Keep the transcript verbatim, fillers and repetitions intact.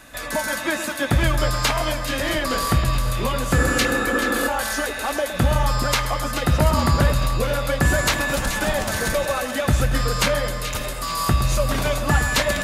Pumping fists if you feel me, I'm if you hear me. Learn to say, give me the one trick. I make one pay, others make crime pay. Whatever it takes to understand, there's nobody else to give a damn. So we live like